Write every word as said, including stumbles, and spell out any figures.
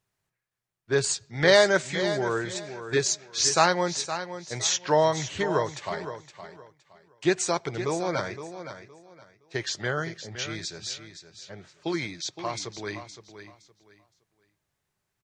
This man of few words, this silent and strong hero type, gets up in the middle of the night, takes Mary and Jesus, and flees, possibly